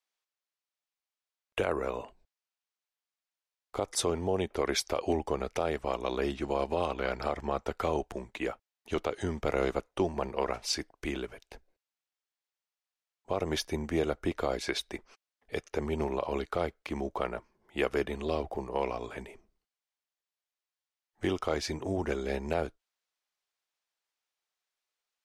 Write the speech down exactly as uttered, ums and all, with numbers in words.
Darrell. Katsoin monitorista ulkona taivaalla leijuvaa vaaleanharmaata kaupunkia, jota ympäröivät tumman oranssit pilvet. Varmistin vielä pikaisesti, että minulla oli kaikki mukana, ja vedin laukun olalleni. Vilkaisin uudelleen näyttöön.